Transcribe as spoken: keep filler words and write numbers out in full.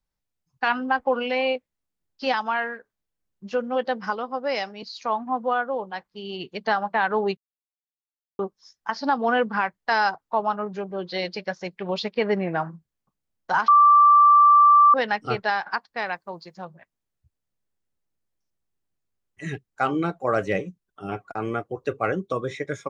কান্না করলে কি আমার জন্য এটা ভালো হবে, আমি স্ট্রং হব আরো, নাকি এটা আমাকে আরো উইক, আসে না মনের ভারটা কমানোর জন্য যে ঠিক আছে একটু বসে কেঁদে নিলাম, তা হবে নাকি আ- এটা আটকায় রাখা উচিত হবে? হ্যাঁ, কান্না করা যায়। আহ, কান্না করতে পারেন, তবে সেটা